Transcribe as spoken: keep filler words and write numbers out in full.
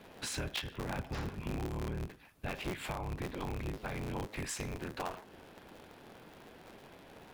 such a rapid movement that he found it only by noticing the dot.